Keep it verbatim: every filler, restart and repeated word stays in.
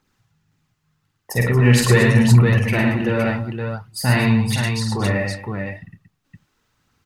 Secluded square, square, triangular, triangular, sign, sign, square, square.